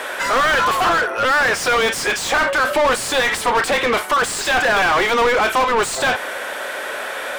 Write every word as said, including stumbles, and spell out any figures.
Alright, the first, alright, so it's it's chapter four six, but we're taking the first step now, even though we, I thought we were step...